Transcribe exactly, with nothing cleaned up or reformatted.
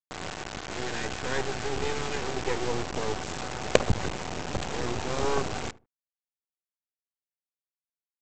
And I tried to zoom in on it. Let me get really close. There we go.